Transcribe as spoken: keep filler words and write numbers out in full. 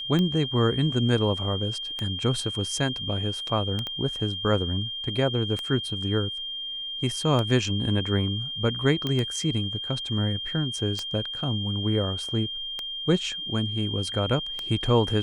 When they were in the middle of harvest, and Joseph was sent by his father with his brethren to gather the fruits of the earth, he saw a vision in a dream, but greatly exceeding the customary appearances that come when we are asleep; which, when he was got up, he told his